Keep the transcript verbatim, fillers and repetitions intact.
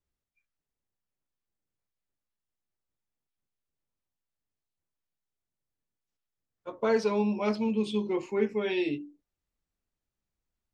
Rapaz, o máximo do sul que eu fui foi